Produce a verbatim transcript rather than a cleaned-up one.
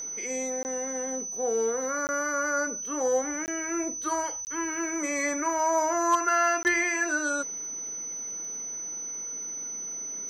إن كنتم تؤمنون بال